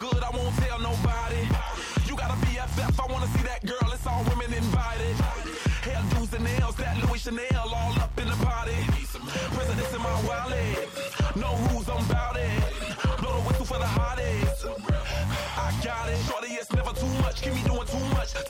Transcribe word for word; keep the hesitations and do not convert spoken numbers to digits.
Good, I won't tell nobody. You got a B F F, I wanna see that girl, it's all women invited. Hairdos and nails, that Louis Chanel all up in the party. Presidents in my wallet, no rules, I'm bout it. Blow the whistle for the hottest, I got it. Shorty, it's never too much, keep me doing too much.